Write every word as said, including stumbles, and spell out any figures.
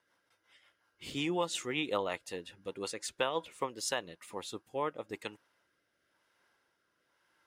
He was re-elected but was expelled from the Senate for support of the Confederate.